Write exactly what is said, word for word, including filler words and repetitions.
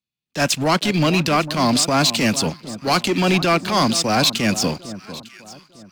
That's rocket money dot com slash cancel. rocket money dot com slash cancel.